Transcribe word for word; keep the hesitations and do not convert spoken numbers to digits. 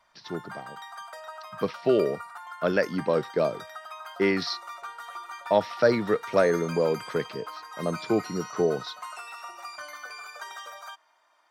to talk about before I let you both go is our favourite player in world cricket. And I'm talking, of course,